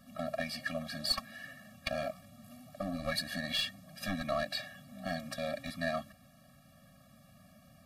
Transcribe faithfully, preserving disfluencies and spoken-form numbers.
uh, eighty kilometres uh, all the way to the finish through the night, and uh, is now